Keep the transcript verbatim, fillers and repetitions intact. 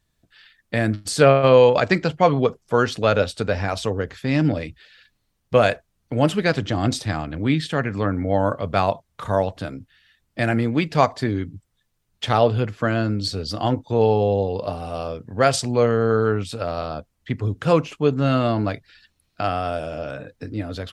And so I think that's probably what first led us to the Hasselrick family. But once we got to Johnstown and we started to learn more about Carlton, and I mean, we talked to childhood friends, his uncle, uh, wrestlers, uh, people who coached with them, like, uh, you know, his ex,